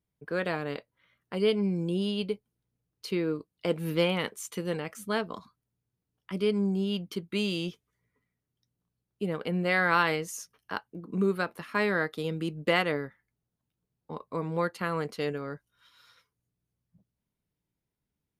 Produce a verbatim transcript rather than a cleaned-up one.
good at it. I didn't need to advance to the next level. I didn't need to be, you know, in their eyes, uh, move up the hierarchy and be better or, or more talented or